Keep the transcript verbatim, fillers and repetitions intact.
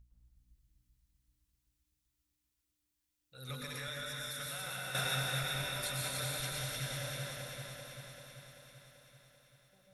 Lo que te suena